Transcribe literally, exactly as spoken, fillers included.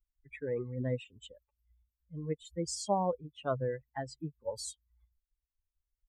nurturing relationship in which they saw each other as equals.